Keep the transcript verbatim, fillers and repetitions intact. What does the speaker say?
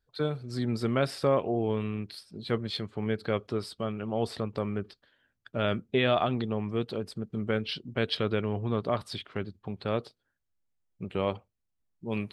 sieben Semester und ich habe mich informiert gehabt, dass man im Ausland damit ähm, eher angenommen wird als mit einem Bench Bachelor, der nur hundertachtzig Creditpunkte hat. Und ja, und